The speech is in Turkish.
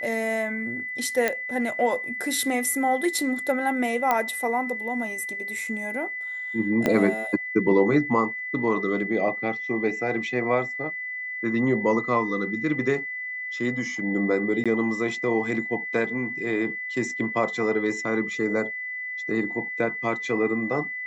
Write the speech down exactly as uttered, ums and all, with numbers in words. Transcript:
Ee, işte hani o kış mevsimi olduğu için muhtemelen meyve ağacı falan da bulamayız gibi düşünüyorum. Hı hı, evet, Ee, de bulamayız. Mantıklı bu arada, böyle bir akarsu vesaire bir şey varsa dediğin gibi balık avlanabilir. Bir de şeyi düşündüm ben, böyle yanımıza işte o helikopterin e, keskin parçaları vesaire bir şeyler, işte helikopter parçalarından